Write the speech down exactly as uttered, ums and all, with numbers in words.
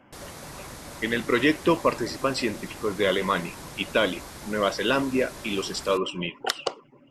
En el proyecto participan científicos de Alemania, Italia, Nueva Zelanda y los Estados Unidos.